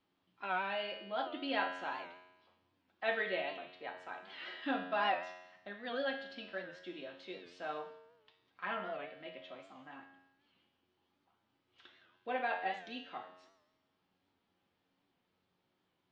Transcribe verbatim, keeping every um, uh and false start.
I love to be outside. Every day I'd like to be outside, but I really like to tinker in the studio too, so I don't know that I can make a choice on that. What about S D cards?